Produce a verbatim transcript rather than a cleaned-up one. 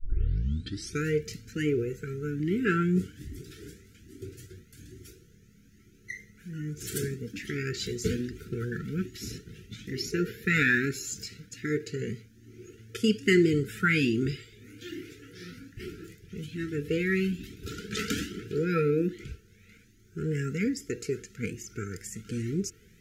decide to play with, although now that's where the trash is in the corner. Whoops. They're so fast, it's hard to keep them in frame. I have a very low, well now there's the toothpaste box again.